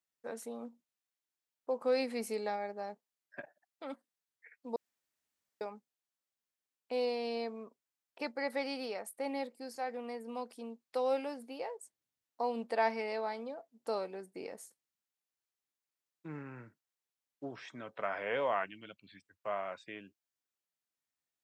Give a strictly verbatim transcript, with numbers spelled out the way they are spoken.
Así, un poco difícil, la verdad. Mm, bueno, em, ¿qué preferirías? ¿Tener que usar un smoking todos los días o un traje de baño todos los días? Mm, ush, no, traje de baño, me la pusiste fácil.